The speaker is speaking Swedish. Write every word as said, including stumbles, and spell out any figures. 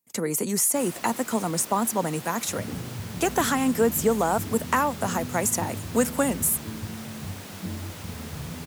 that use safe, ethical, and responsible manufacturing. Get the high-end goods you'll love without the high price tag with Quince.